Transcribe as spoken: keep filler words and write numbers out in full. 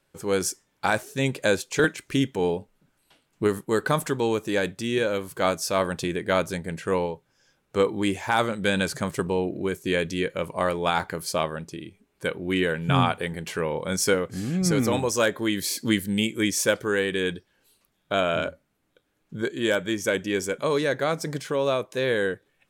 was, I think as church people, we're, we're comfortable with the idea of God's sovereignty, that God's in control, but we haven't been as comfortable with the idea of our lack of sovereignty, that we are not mm. in control. And so, mm. so it's almost like we've, we've neatly separated, uh, the, yeah, these ideas that, oh yeah, God's in control out there.